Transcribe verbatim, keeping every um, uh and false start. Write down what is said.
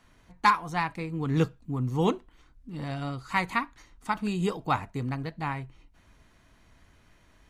tạo ra cái nguồn lực, nguồn vốn, khai thác, phát huy hiệu quả tiềm năng đất đai